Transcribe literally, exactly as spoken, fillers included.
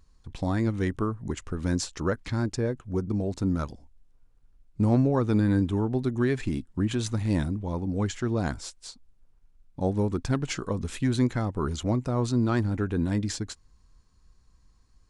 applying a vapor which prevents direct contact with the molten metal. No more than an endurable degree of heat reaches the hand while the moisture lasts. Although the temperature of the fusing copper is one thousand nine hundred ninety-six